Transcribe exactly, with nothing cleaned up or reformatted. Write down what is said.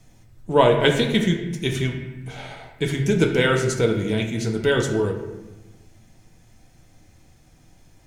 Right. I think if you if you if you did the Bears instead of the Yankees, and the Bears were